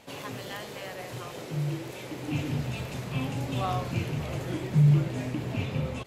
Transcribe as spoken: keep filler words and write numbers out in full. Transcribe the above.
हमला ले रहे हो। वाओ